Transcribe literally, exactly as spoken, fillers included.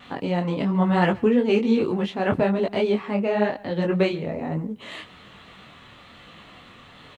يعني هما ما يعرفوش غيري ومش هيعرفوا يعملوا اي حاجة غير بيا يعني.